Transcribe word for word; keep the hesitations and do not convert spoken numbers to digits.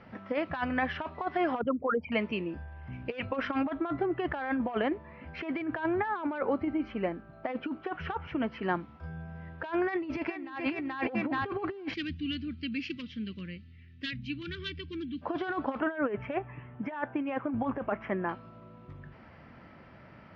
আছে কাঙ্গনার সব কথাই হজম করেছিলেন তিনি। এরপর সংবাদ মাধ্যমকে কারণ বলেন, সেদিন কাঙ্গনা আমার অতিথি ছিলেন, তাই চুপচাপ সব শুনেছিলাম। কাঙ্গনা নিজেকে নারী নারী ভুক্তভোগী হিসেবে তুলে ধরতে বেশি পছন্দ করে। তার জীবনে হয়তো কোনো দুঃখজনক ঘটনা রয়েছে যা তিনি এখন বলতে পারছেন না।